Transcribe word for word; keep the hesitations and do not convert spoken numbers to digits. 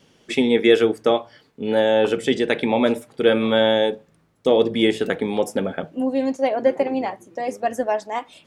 silnie wierzył w to, że przyjdzie taki moment, w którym to odbije się takim mocnym echem. Mówimy tutaj o determinacji, to jest bardzo ważne.